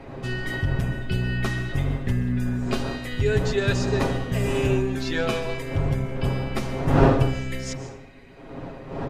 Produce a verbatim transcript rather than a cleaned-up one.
You're just an angel.